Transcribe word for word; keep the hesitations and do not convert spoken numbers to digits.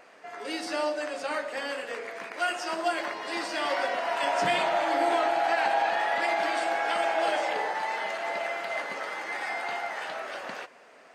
Lee Zeldin is our candidate. Let's elect Lee Zeldin and take New York back. Make history. God bless you.